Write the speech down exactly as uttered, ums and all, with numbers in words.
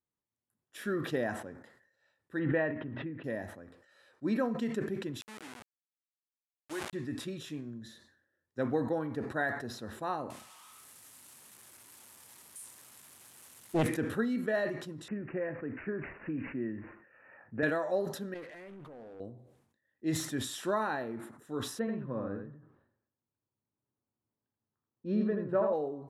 True Catholic. Pre-Vatican two Catholic. We don't get to pick and choose which of the teachings that we're going to practice or follow. If the pre-Vatican two Catholic Church teaches that our ultimate end goal is to strive for sainthood, even though